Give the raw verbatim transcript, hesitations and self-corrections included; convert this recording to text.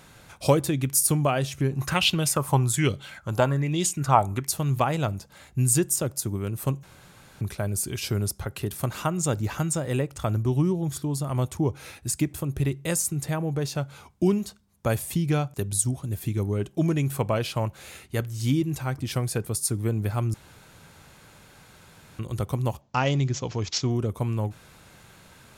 Heute gibt es zum Beispiel ein Taschenmesser von Syr und dann in den nächsten Tagen gibt es von Weiland einen Sitzsack zu gewinnen, von ein kleines schönes Paket, von Hansa, die Hansa Elektra, eine berührungslose Armatur. Es gibt von P D S einen Thermobecher und bei Figa, der Besuch in der Figa World, unbedingt vorbeischauen. Ihr habt jeden Tag die Chance, etwas zu gewinnen. Wir haben und da kommt noch einiges auf euch zu, da kommen noch